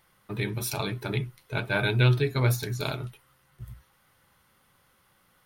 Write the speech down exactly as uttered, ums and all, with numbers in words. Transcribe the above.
karanténba szállítani, tehát elrendelték a vesztegzárat.